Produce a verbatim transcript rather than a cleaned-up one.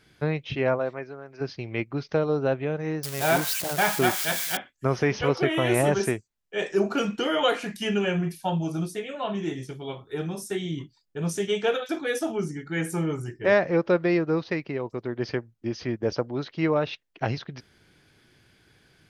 ela é mais ou menos assim, me gusta los aviones, me gusta tu. Não sei se Eu você conheço, mas conhece. é, o cantor eu acho que não é muito famoso. Eu não sei nem o nome dele. Se eu falar, eu não sei, eu não sei quem canta, mas eu conheço a música, conheço a música. É, eu também, eu não sei quem é o cantor desse, desse, dessa música e eu acho, arrisco